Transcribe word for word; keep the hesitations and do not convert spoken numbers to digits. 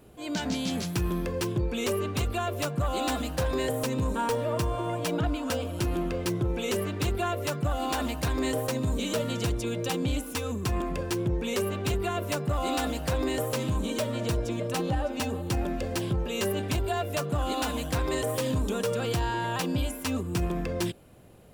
Imami, please pick up your call. Imami kamesimu. Hello, Imami we. Please pick up your call. Imami kamesimu. Iyo ni jochuta miss you. Please pick up your call. Imami kamesimu. Iyo ni jochuta love you. Please pick up your call. Imami kamesimu. Toto ya I miss you.